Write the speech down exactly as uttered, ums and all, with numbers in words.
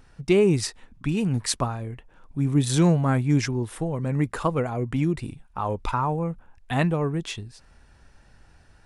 Days being expired, we resume our usual form and recover our beauty, our power, and our riches.